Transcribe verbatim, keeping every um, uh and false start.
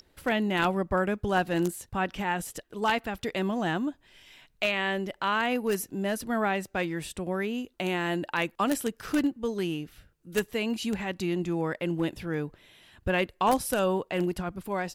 Friend now, Roberta Blevins' podcast, Life After M L M. And I was mesmerized by your story. And I honestly couldn't believe the things you had to endure and went through. But I also, and we talked before I